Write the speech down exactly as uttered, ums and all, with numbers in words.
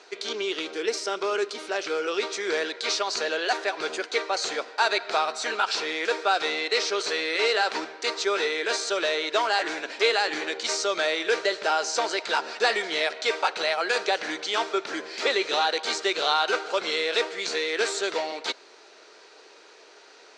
Qui m'irrite, les symboles qui flageolent, le rituel qui chancelle, la fermeture qui est pas sûre. Avec par-dessus le marché, le pavé des chaussées, et la voûte étiolée, le soleil dans la lune, et la lune qui sommeille, le delta sans éclat, la lumière qui est pas claire, le gadelu qui en peut plus, et les grades qui se dégradent, le premier épuisé, le second qui...